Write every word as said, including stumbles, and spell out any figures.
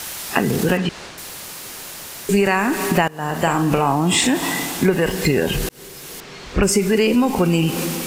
al libro di seguirà dalla Dame Blanche l'ouverture. Proseguiremo con il